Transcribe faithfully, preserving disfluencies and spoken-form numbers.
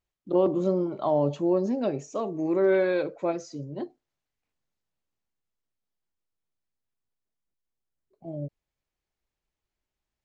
너 무슨 어 좋은 생각 있어? 물을 구할 수 있는? 어.